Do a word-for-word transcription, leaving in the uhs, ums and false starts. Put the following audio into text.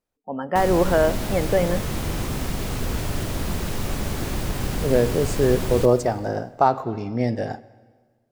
我们该如何面对呢？这个就是佛陀讲的八苦里面的